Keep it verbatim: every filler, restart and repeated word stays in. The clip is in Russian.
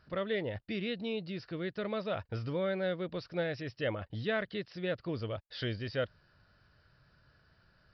Управление. Передние дисковые тормоза. Сдвоенная выпускная система. Яркий цвет кузова. шестьдесят